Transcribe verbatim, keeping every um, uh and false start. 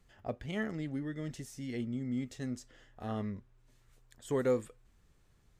Apparently, we were going to see a New Mutants um, sort of